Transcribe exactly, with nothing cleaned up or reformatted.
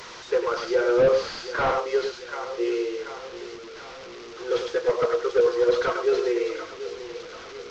demasiados cambios de los departamentos, demasiados cambios de